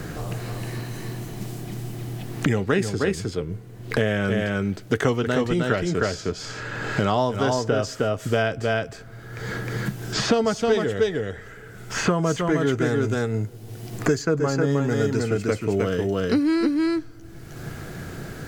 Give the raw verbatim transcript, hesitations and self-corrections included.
you know, racism, you know, racism and, and the COVID nineteen crisis, crisis and all of, and this, all of stuff, this stuff that that so much so bigger, much bigger, so much so bigger, much bigger than, than they said, they my, said name my name in a disrespectful, in a disrespectful way. way. Mm-hmm.